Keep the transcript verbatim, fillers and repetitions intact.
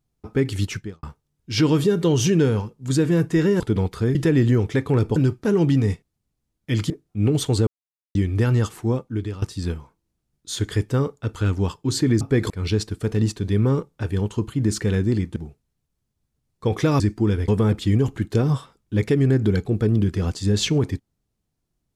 Pec vitupéra. Je reviens dans une heure. Vous avez intérêt à d'entrer, quitta les lieux en claquant la porte, ne pas l'embiner. Elle quitte, non sans avoir dit une dernière fois le dératiseur. Ce crétin, après avoir haussé les épaules qu'un geste fataliste des mains, avait entrepris d'escalader les deux bouts. Quand Clara les épaules avec revint à pied une heure plus tard, la camionnette de la compagnie de terratisation était